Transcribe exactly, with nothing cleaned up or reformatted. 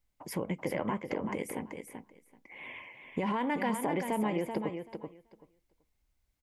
suunnittelee omat tunteensa. Ja Hannan kanssa oli sama juttu, kun